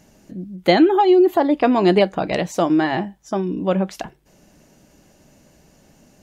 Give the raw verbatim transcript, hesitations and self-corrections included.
Den har ju ungefär lika många deltagare som, som vår högsta.